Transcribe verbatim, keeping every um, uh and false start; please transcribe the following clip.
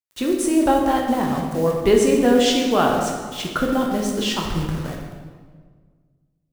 She would see about that now, for busy though she was, she could not miss the shopping parade.